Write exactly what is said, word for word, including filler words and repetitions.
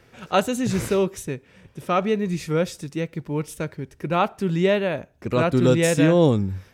Also es ist ja so gewesen. Der Fabian, die Schwester, die hat Geburtstag heute. Gratulieren! Gratulation!